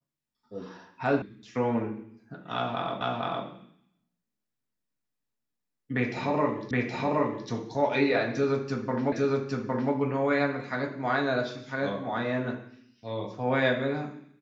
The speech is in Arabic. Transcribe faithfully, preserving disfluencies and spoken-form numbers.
حلو. هل النيوترون آآ آآ بيتحرك بيتحرك تلقائي، يعني تقدر تبرمج تقدر تبرمجه إن هو يعمل حاجات معيّنة علشان حاجات آه، معيّنة، آه. فهو يعملها؟